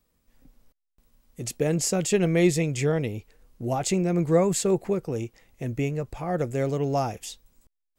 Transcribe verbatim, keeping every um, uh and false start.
It's been such an amazing journey, watching them grow so quickly and being a part of their little lives.